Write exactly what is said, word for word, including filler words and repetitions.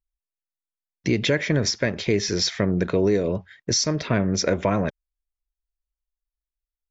The ejection of spent cases from the Galil is sometimes a violent